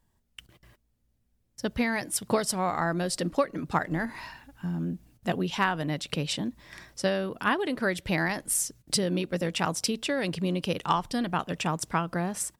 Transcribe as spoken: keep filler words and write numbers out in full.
So parents, of course, are our most important partner um, that we have in education. So I would encourage parents to meet with their child's teacher and communicate often about their child's progress.